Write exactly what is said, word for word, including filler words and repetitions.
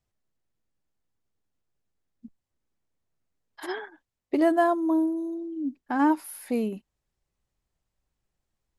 Filha da mãe. Aff.